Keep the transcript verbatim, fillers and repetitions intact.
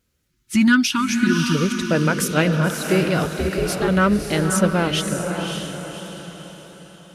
Sie nahm Schauspielunterricht bei Max Reinhardt, der ihr auch den Künstlernamen Anne Savage gab.